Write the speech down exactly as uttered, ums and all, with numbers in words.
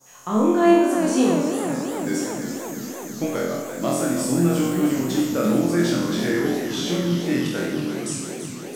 案外難しいんですよ。ですね。今回はまさにそんな状況に陥った納税者の事例を一緒に見ていきたいと思います。